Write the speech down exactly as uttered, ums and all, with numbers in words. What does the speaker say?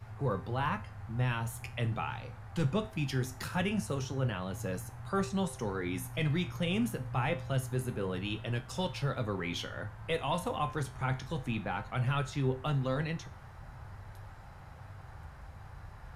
who are Black, Mask, and Bi. The book features cutting social analysis, personal stories, and reclaims bi plus visibility in a culture of erasure. It also offers practical feedback on how to unlearn and